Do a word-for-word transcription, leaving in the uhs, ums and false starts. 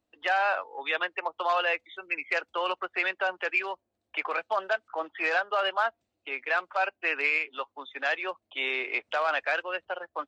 Ya obviamente hemos tomado la decisión de iniciar todos los procedimientos administrativos que correspondan, considerando además que gran parte de los funcionarios que estaban a cargo de esta responsabilidad